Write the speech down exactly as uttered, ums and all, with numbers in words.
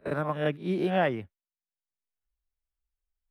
na namang nag-iingay.